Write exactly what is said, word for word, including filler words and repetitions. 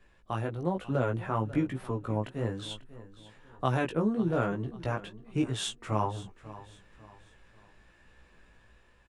I had not learned how beautiful God is. I had only learned that He is strong.